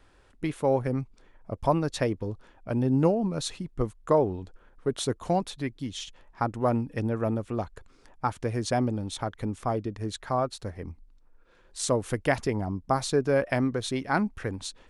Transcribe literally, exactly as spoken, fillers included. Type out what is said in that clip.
Before him, upon the table, an enormous heap of gold, which the Comte de Guiche had won in a run of luck, after his Eminence had confided his cards to him. So, forgetting ambassador, embassy, and prince,